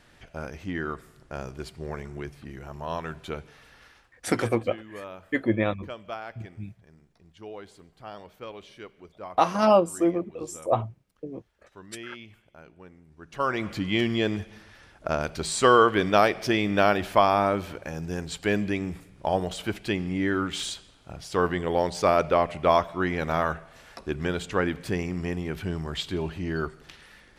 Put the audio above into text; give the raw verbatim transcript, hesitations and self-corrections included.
uh, here uh, this morning with you. I'm honored to, そっかそっか。よくね、あの、come back and, and enjoy some time of fellowship with Doctor ああ、そういうことです。あ、for me, uh, when returning to Union uh, to serve in nineteen ninety-five and then spending almost fifteen years uh, serving alongside Doctor Dockery and our administrative team, many of whom are still here.